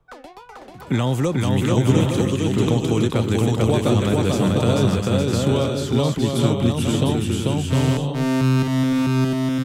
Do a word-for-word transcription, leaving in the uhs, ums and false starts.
L'enveloppe peut contrôler par défaut trois paramètres de synthèse, soit l'amplitude,